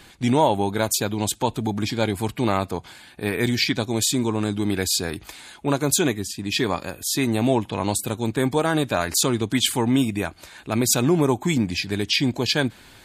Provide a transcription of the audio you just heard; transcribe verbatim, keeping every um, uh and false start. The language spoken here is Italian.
di nuovo, grazie ad uno spot pubblicitario fortunato, eh, è riuscita come singolo nel duemilasei. Una canzone che si diceva eh, segna molto la nostra contemporaneità, il solito Pitchfork Media l'ha messa al numero quindici delle cinquecento